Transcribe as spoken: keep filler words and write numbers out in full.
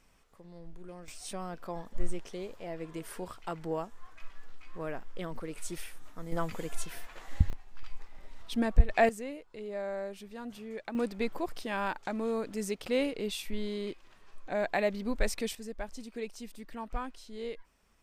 Comme on boulange sur un camp des éclés et avec des fours à bois. Voilà, et en collectif, un énorme collectif. Je m'appelle Azé et euh, je viens du hameau de Bécourt qui est un hameau des éclés et je suis euh, à la Bibou parce que je faisais partie du collectif du Clampin qui est